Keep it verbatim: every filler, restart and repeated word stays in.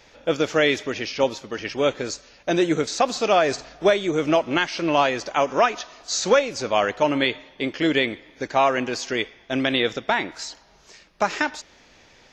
of the phrase British jobs for British workers, and that you have subsidised, where you have not nationalised outright, swathes of our economy, including the car industry and many of the banks. Perhaps